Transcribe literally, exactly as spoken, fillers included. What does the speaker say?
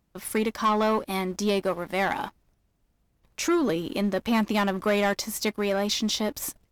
Frida Kahlo and Diego Rivera. Truly, in the pantheon of great artistic relationships,